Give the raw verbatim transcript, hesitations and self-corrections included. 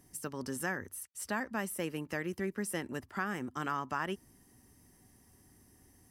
desserts. Start by saving thirty-three percent with Prime on all body